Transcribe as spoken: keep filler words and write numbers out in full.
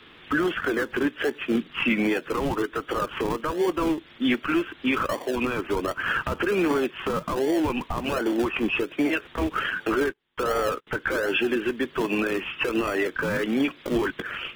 Плюс каля тридцаці метраў гэта траса вадаводаў і плюс іх ахоўная зона. Атрымліваецца агулам амаль восемьдесят метраў. Гэта такая железобетонная сцяна, якая ніколі